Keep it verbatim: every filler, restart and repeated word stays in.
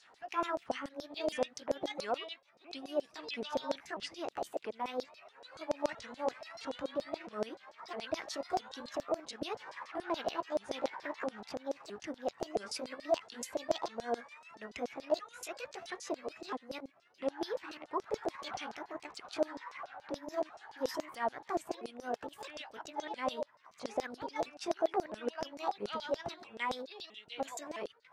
Cao của hàng nghìn yêu dùng thì bên nhóm. Tuy nhiên, trong thời gian nghiêm trọng xuất hiện tại sự kiện này. Ngày mùng một tháng một, trong thông điệp năm mới, nhà lãnh đạo Triều Tiên Kim Jong Un cho biết, nước này đã áp dụng giai đoạn cuối cùng trong nghiên cứu thử nghiệm tên lửa xuyên lục địa I C B M, đồng thời khẳng định sẽ tiếp tục phát triển vũ khí hạt nhân, nếu Mỹ và Hàn Quốc tiếp tục tiến hành các cuộc tập trận chung. Tuy nhiên, nhiều chuyên gia vẫn tỏ ra nghi ngờ tính xác thực của tuyên ngôn này, cho rằng Bắc Kinh chưa có đủ năng lực công nghệ để thực hiện tham vọng này. Mặc dù vậy,